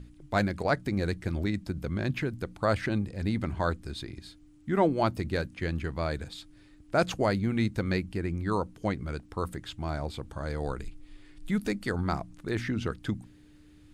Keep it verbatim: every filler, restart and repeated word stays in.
By neglecting it, it can lead to dementia, depression, and even heart disease. You don't want to get gingivitis. That's why you need to make getting your appointment at Perfect Smiles a priority. Do you think your mouth issues are too